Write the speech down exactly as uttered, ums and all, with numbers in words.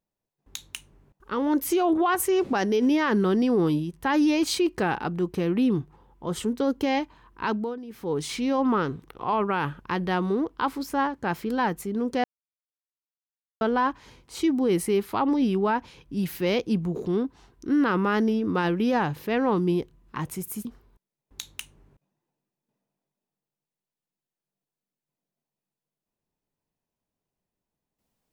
Àwọn tí ó wá sí ìpàdé ní àná nìwọ̀nyí: Táyé Shika Abdulkareem Ọ̀ṣùntòkè Agbonifọ̀ Shioman Ọ̀rà Adamu Afusa Kafila Tinúkẹ́ Ọlá Chibueze Famuyiwa Ìfẹ́ Ìbùkún Nnamani Maria Fẹ́rànmi àti Títí.